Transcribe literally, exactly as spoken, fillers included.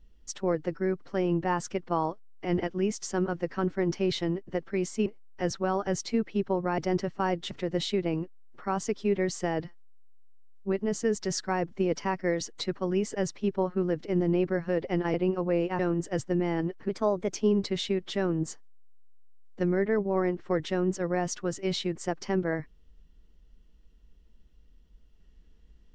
toward the group playing basketball, and at least some of the confrontation that preceded, as well as two people were identified after the shooting, prosecutors said. Witnesses described the attackers to police as people who lived in the neighborhood and hiding away at Jones as the man who told the teen to shoot Jones. The murder warrant for Jones' arrest was issued September